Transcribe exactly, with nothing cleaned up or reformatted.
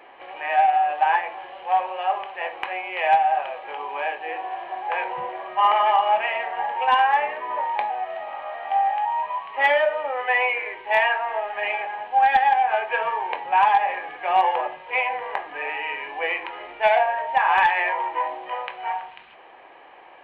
Like swallows in the air, to a distant morning climb. Tell me, tell me, where do flies go in the winter time?